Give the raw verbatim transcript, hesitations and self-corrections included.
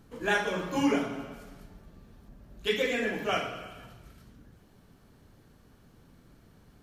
la tortura. ¿Qué querían demostrar?